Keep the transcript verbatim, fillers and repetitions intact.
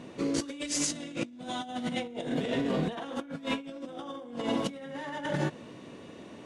Please take my hand.